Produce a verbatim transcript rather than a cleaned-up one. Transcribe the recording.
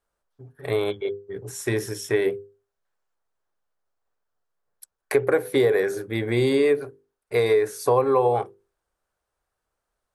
Eh, sí, sí, sí. ¿Qué prefieres? ¿Vivir eh, solo